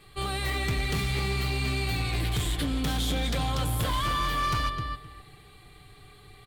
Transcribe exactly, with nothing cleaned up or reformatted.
Наши голоса.